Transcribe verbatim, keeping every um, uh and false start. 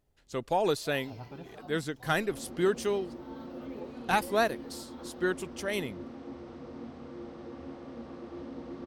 So Paul is saying there's a kind of spiritual athletics, spiritual training.